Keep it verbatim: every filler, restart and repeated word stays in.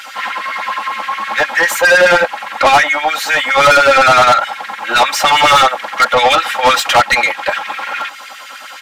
This uh, car use your uh, lump sum uh, petrol for starting it.